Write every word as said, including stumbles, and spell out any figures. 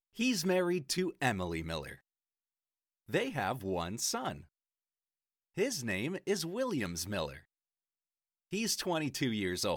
He's married to Emily Miller. They have one son. His name is Williams Miller. He's twenty-two years old.